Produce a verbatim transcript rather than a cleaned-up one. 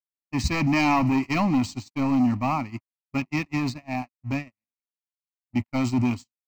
They said, now the illness is still in your body, but it is at bay because of this